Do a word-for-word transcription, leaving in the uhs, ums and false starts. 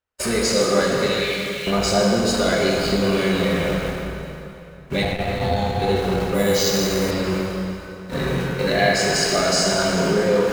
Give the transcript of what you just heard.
Six already. Once I do start EQing and make a bit of compression and it actually starts sounding real.